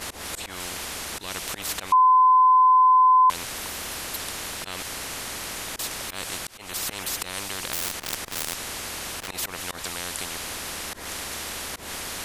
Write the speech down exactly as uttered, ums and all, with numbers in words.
few, a lot of priests come and, um, uh, in the same standard as any sort of North American